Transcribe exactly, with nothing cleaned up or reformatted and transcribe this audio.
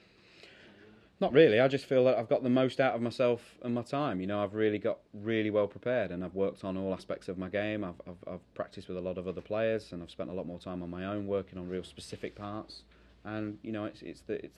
Not really. I just feel that I've got the most out of myself and my time. You know, I've really got really well prepared, and I've worked on all aspects of my game. I've, I've, I've practiced with a lot of other players, and I've spent a lot more time on my own working on real specific parts. And you know, it's it's the it's